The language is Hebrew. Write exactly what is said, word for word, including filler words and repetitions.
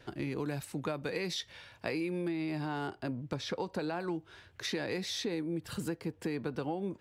או להפוגה באש, האם בשעות הללו כשהאש מתחזקת בדרום